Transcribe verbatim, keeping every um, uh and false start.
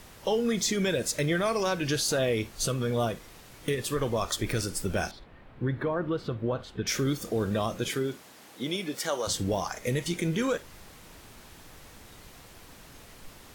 only two minutes, and you're not allowed to just say something like, it's Riddlebox because it's the best. Regardless of what's the truth or not the truth, you need to tell us why. And if you can do it